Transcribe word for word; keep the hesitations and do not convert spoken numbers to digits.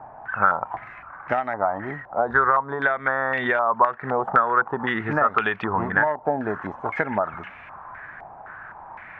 हाँ गाना गाएंगी। जो रामलीला में या बाकी में उसमें औरतें भी हिस्सा तो लेती होंगी ना? औरतें लेती तो सिर्फ मर्द।